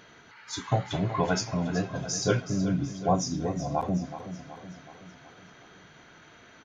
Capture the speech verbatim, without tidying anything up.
Ce canton correspondait à la seule commune de Trois-Îlets dans l'arrondissement.